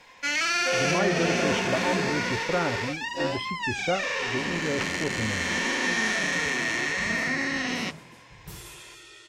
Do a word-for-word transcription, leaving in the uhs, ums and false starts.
De meiwurkers beäntwurdzje je fragen en besykje sa de oerrêst fuort te nemen.